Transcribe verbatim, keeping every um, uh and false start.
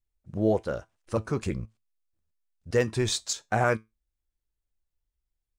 water for cooking. Dentists add